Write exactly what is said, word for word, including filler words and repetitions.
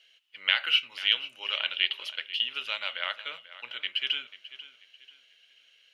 Im Märkischen Museum wurde eine Retrospektive seiner Werke unter dem Titel